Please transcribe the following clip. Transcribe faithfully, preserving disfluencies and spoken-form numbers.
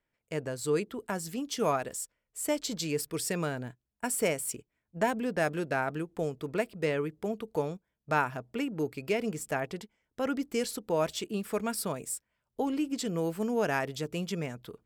É das oito às vinte horas, sete dias por semana. Acesse w w w ponto blackberry ponto com barra playbook getting started para obter suporte e informações, ou ligue de novo no horário de atendimento.